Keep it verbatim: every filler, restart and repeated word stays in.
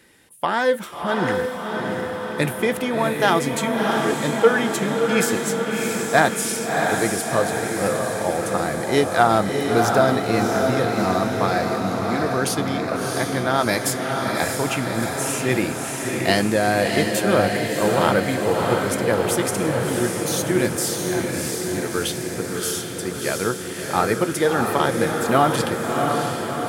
five hundred fifty-one thousand two hundred thirty-two pieces. That's the biggest puzzle of all time. It um, was done in Vietnam by the University of Economics at Ho Chi Minh City. And uh, it took a lot of people to put this together. sixteen hundred students at the university put this together. Uh, they put it together in five minutes. No, I'm just kidding.